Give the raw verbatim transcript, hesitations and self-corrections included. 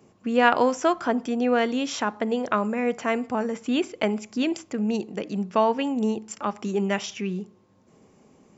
We are also continually sharpening our maritime policies and schemes to meet the evolving needs of the industry.